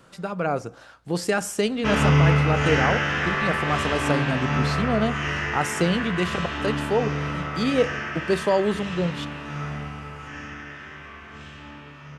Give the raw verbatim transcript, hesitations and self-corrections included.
da brasa. Você acende nessa parte lateral, a fumaça vai saindo ali por cima, né? Acende, deixa bastante fogo e o pessoal usa um ganchinho